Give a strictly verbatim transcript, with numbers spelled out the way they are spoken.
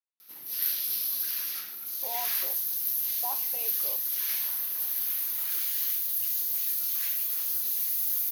Pronto, tá feito.